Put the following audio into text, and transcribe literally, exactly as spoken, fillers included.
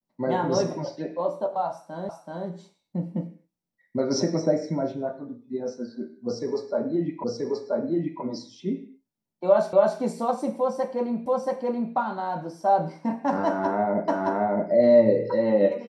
Mas Minha você noiva consegue... gosta bastante, bastante. Mas você consegue se imaginar quando criança, você gostaria de, você gostaria de comer sushi? Eu acho, eu acho que só se fosse aquele, fosse aquele empanado, sabe? Ah, ah, é, é.